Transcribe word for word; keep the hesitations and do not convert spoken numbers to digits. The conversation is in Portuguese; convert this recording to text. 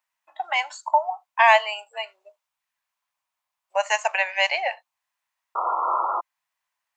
muito menos com aliens ainda. Você sobreviveria?